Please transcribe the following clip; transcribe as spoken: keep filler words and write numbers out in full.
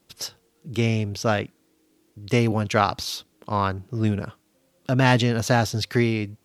games like day one drops on Luna. Imagine Assassin's Creed